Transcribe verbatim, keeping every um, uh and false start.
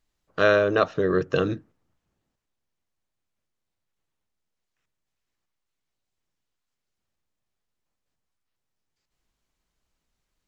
Uh, not familiar with them.